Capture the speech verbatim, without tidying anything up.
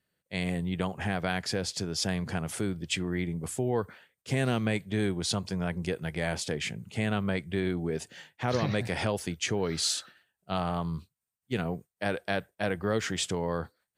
and you don't have access to the same kind of food that you were eating before, can I make do with something that I can get in a gas station? Can I make do with, how do I make a healthy choice, um, you know, at, at, at a grocery store